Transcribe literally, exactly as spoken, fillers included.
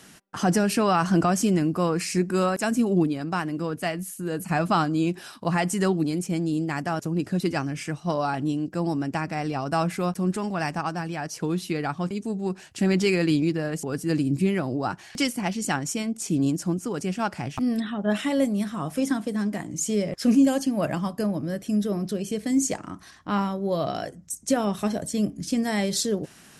郝教授啊，很高兴能够时隔将近五年吧，能够再次采访您。我还记得五年前您拿到总理科学奖的时候啊，您跟我们大概聊到说，从中国来到澳大利亚求学，然后一步步成为这个领域的国际的领军人物啊。这次还是想先请您从自我介绍开始。嗯，好的 Helen 你好，非常非常感谢重新邀请我，然后跟我们的听众做一些分享啊。我叫郝小静，现在是